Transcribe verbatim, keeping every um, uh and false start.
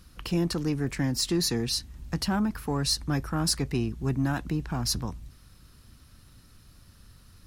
cantilever transducers, atomic force microscopy would not be possible.